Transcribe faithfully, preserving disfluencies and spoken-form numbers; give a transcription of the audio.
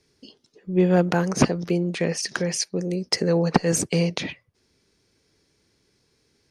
River banks have been dressed gracefully to the water's edge.